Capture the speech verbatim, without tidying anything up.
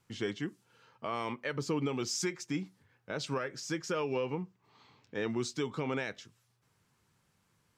Appreciate you. Um, episode number sixty. That's right, six oh of them. And we're still coming at you.